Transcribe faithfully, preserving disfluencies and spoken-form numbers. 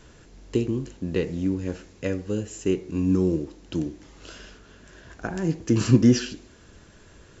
thing that you have ever said no to I think this